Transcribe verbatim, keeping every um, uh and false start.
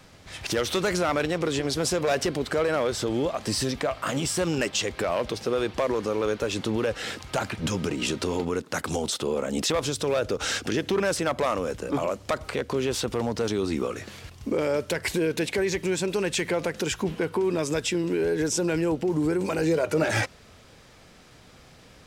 Chtěl jsi to tak záměrně, protože my jsme se v létě potkali na Lesovu a ty si říkal, ani jsem nečekal, to z tebe vypadlo, tahle věta, že to bude tak dobrý, že toho bude tak moc toho hraní. Třeba přes to léto, protože turné si naplánujete, ale pak jakože se promotéři ozývali. Tak teďka, když řeknu, že jsem to nečekal, tak trošku jako naznačím, že jsem neměl úplnou důvěru manažera, to ne.